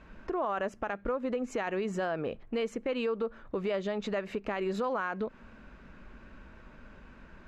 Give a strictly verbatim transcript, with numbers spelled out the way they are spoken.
horas para providenciar o exame. Nesse período, o viajante deve ficar isolado